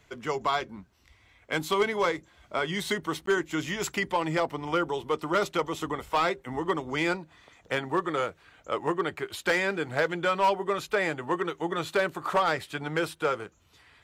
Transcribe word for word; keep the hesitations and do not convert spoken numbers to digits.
of Joe Biden. And so anyway, uh, you super spirituals, you just keep on helping the liberals, but the rest of us are going to fight, and we're going to win, and we're going to uh, we're going to stand, and having done all, we're going to stand, and we're going to we're going to stand for Christ in the midst of it.